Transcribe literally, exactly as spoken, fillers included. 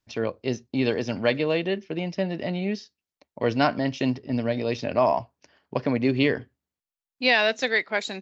material is either isn't regulated for the intended end use or is not mentioned in the regulation at all. What can we do here? Yeah, that's a great question.